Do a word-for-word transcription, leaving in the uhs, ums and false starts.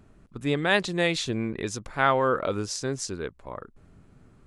But the imagination is a power of the sensitive part.